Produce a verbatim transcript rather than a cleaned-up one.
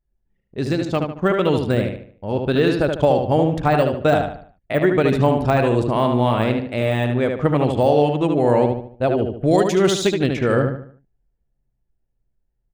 is in some criminal's name. Well, if it is, that's called home title theft. Everybody's home title is online, and we have criminals all over the world that will forge your signature